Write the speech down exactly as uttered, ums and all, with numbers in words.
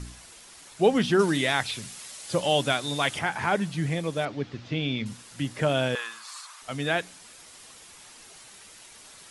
What was your reaction to all that? Like, how, how did you handle that with the team? Because, I mean, that